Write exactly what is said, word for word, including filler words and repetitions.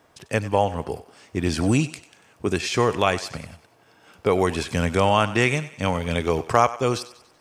and vulnerable. It is weak with a short lifespan. But we're just going to go on digging, and we're going to go prop those